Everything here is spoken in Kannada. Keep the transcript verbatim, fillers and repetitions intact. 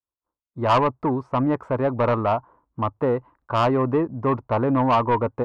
ಯಾವತ್ತೂ ಸಮಯಕ್ಕೆ ಸರಿಯಾಗಿ ಬರಲ್ಲ, ಮತ್ತೆ ಕಾಯೋದೇ ದೊಡ್ಡ ತಲೆನೋವು ಆಗೋಗತ್ತೆ.